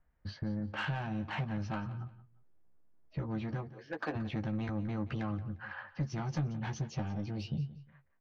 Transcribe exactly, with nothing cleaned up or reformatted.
就是太太那啥了。就我觉得我是个人觉得没有没有必要的，就只要证明它是假的就行。